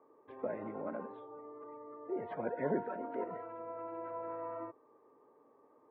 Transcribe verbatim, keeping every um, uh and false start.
by any one of us. It's what everybody did.